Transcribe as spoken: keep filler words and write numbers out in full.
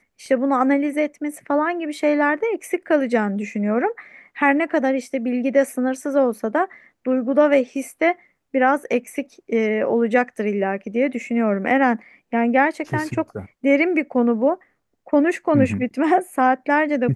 işte bunu analiz etmesi falan gibi şeylerde eksik kalacağını düşünüyorum. Her ne kadar işte bilgide sınırsız olsa da duyguda ve histe biraz eksik e, olacaktır illaki diye düşünüyorum. Eren, yani gerçekten çok Kesinlikle. derin bir konu bu. Konuş Hı konuş hı. bitmez, saatlerce de